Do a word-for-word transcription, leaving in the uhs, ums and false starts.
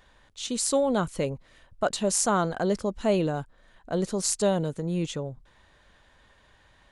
She saw nothing but her son, a little paler, a little sterner than usual.